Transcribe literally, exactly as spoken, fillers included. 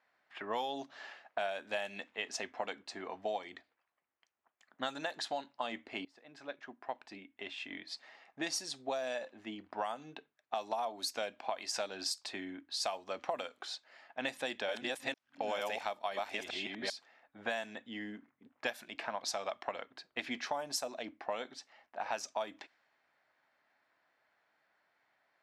After all, uh, then it's a product to avoid. Now the next one, I P, so intellectual property issues. This is where the brand allows third-party sellers to sell their products, and if they don't, if they have I P issues, then you definitely cannot sell that product. If you try and sell a product that has I P